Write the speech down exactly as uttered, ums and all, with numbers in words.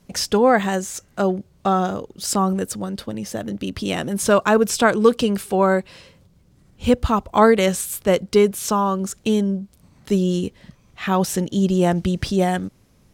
next door has a, a song that's one twenty-seven B P M. And so I would start looking for hip hop artists that did songs in the house and E D M B P M.